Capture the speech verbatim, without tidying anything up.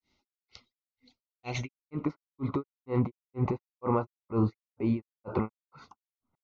Las diferentes culturas tienen diferentes formas de producir apellidos patronales.